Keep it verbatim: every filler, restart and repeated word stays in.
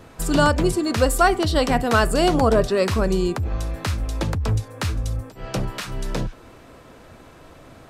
محصولات میتونید به سایت شرکت مزرعه مراجعه کنید.